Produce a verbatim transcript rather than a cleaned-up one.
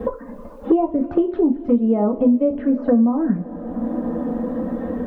He has his teaching studio in Vitry-sur-Marne.